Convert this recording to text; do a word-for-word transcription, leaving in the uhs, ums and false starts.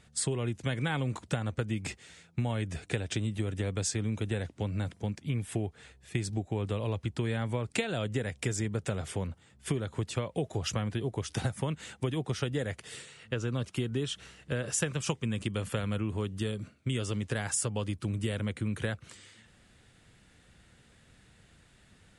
szólal itt meg nálunk, utána pedig majd Kelecsényi Györggyel beszélünk, a gyerek pont net pont info Facebook oldal alapítójával. Kell-e a gyerek kezébe telefon? Főleg, hogyha okos, mármint, hogy okos telefon, vagy okos a gyerek? Ez egy nagy kérdés. Szerintem sok mindenkiben felmerül, hogy mi az, amit rászabadítunk gyermekünkre.